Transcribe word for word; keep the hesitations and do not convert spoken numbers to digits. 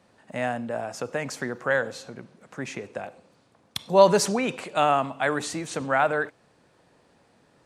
And uh, so thanks for your prayers. I would appreciate that. Well, this week um, I received some rather